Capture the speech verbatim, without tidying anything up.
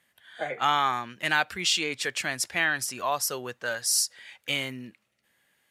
Right. Um, and I appreciate your transparency also with us in